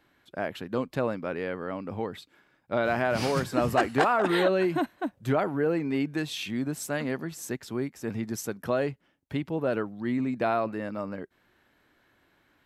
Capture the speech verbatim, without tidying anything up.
actually. Don't tell anybody I ever owned a horse. But I had a horse, and I was like, do I really, do I really need to shoe this thing every six weeks? And he just said, Clay, people that are really dialed in on their